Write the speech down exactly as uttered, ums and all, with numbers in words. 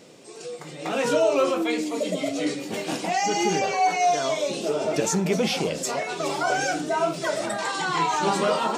And it's all over Facebook and YouTube. Doesn't give a shit.